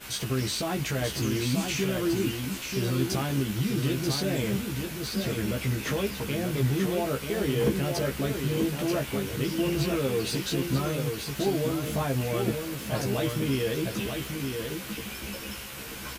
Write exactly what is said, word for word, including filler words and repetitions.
To bring Sidetrack to you each and every week is the time that you did the same. Serving Metro Detroit and the Blue Water area, contact Life Media directly at eight one zero, six eight nine, four one five one. That's Life Media.